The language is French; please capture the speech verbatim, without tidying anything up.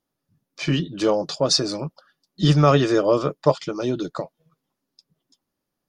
Puis, durant trois saisons, Yves-Marie Vérove porte le maillot de Caen.